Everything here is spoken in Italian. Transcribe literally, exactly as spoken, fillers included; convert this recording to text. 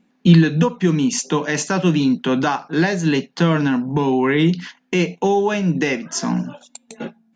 Il doppio misto è stato vinto da Lesley Turner Bowrey e Owen Davidson.